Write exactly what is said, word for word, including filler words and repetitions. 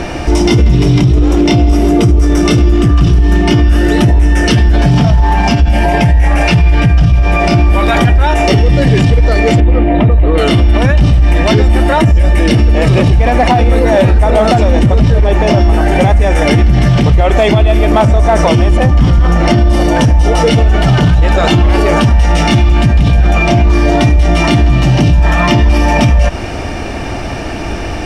Este, si quieres dejar ahí el cable, ahorita lo desconecto, no hay pedo, hermano. Gracias, güey. Porque ahorita igual alguien más toca con ese. Entonces, gracias.